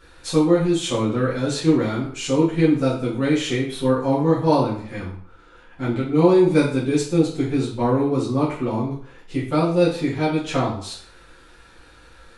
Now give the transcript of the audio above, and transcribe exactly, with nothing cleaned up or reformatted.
So over his shoulder as he ran showed him that the grey shapes were overhauling him, and knowing that the distance to his burrow was not long, he felt that he had a chance.